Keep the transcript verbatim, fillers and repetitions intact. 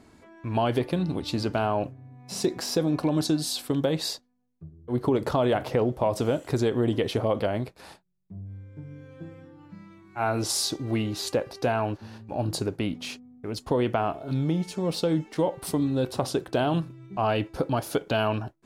Myviken, which is about six, seven kilometers from base. We call it Cardiac Hill, part of it, because it really gets your heart going. As we stepped down onto the beach, it was probably about a metre or so drop from the tussock down. I put my foot down